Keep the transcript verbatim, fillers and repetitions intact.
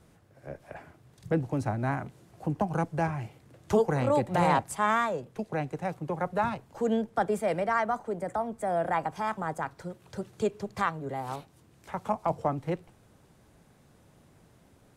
เป็นบุคคลสาธารณะคุณต้องรับได้ทุกแรงกระแทกใช่ทุกแรงกระแทกคุณต้องรับได้คุณปฏิเสธไม่ได้ว่าคุณจะต้องเจอแรงกระแทกมาจากทุกทุกทิศทุกทางอยู่แล้วถ้าเขาเอาความเท็จ